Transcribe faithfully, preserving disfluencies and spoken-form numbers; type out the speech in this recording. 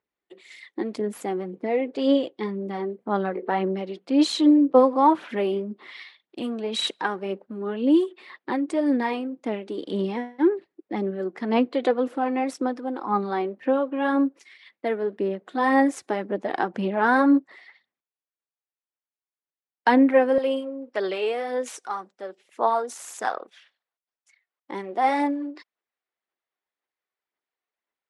until seven thirty, and then followed by meditation, book offering, English Awake Murli until nine thirty a.m. Then we'll connect to Double Foreigners Madhuban online program. There will be a class by Brother Abhiram, Unraveling the Layers of the False Self. And then